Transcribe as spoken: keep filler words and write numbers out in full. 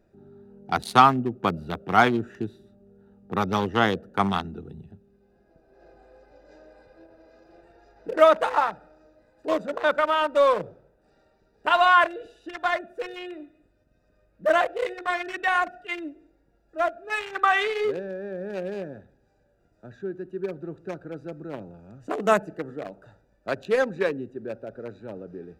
А Санду, подзаправившись, продолжает командование. Рота! Слушай мою команду! Товарищи бойцы! Дорогие мои ребятки! Родные мои! Э-э-э! А что это тебя вдруг так разобрало, а? Солдатиков жалко. А чем же они тебя так разжалобили?